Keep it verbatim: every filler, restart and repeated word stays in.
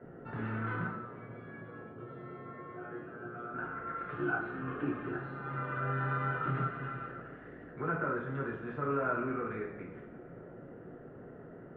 Las noticias. Buenas tardes, señores. Les habla Luis Rodríguez Pina.